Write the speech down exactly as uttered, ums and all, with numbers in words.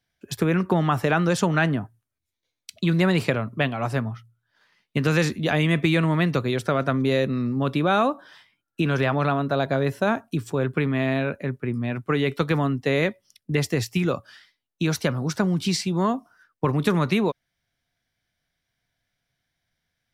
estuvieron como macerando eso un año. Y un día me dijeron, venga, lo hacemos. Y entonces a mí me pilló en un momento que yo estaba también motivado y nos liamos la manta a la cabeza y fue el primer, el primer proyecto que monté de este estilo. Y hostia, me gusta muchísimo por muchos motivos.